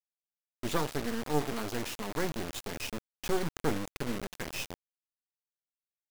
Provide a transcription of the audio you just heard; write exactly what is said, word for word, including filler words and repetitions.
resulting in an organizational radio station to improve communication.